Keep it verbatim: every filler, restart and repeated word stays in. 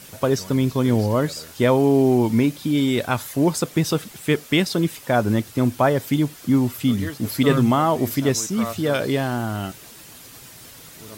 aparece também em Clone Wars, que é o meio que a força personificada, né? Que tem um pai, a filha e o filho. O filho é do mal, o filho é Sith e a, e a,